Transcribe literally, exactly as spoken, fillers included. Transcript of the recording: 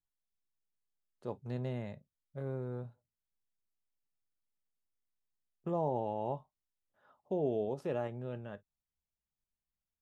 จบแน่ๆเออหรอโหเสียดายเงินอ่ะ